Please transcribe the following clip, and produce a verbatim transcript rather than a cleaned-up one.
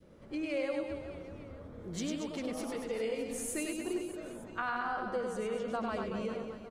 E eu digo que me submeterei sempre ao desejo da maioria